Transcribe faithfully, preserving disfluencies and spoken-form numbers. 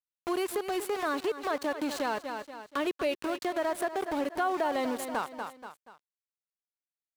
पुरेसे पैसे नाहीत माझ्या खिशात आणि पेट्रोलच्या दराचा तर भडका उडालाय नुसता.